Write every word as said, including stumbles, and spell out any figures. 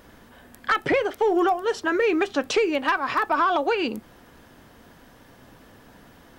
I pray the fool don't listen to me, Mister T, and have a happy Halloween.